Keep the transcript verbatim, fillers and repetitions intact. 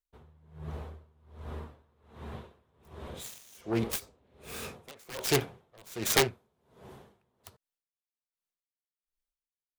Sweet. Thanks for watching. I'll see you soon.